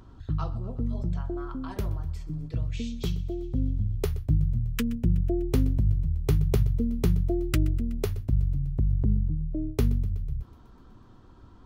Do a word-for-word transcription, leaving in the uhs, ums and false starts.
a głupota ma aromat mądrości.